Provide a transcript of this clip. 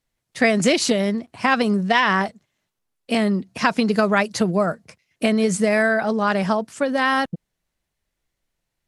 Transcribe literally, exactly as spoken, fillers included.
transition, having that and having to go right to work? And is there a lot of help for that?